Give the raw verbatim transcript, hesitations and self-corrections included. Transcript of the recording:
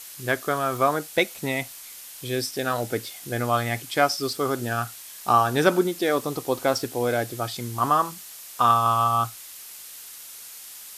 Ďakujeme veľmi pekne, že ste nám opäť venovali nejaký čas zo svojho dňa. A nezabudnite o tomto podcaste povedať vašim mamám a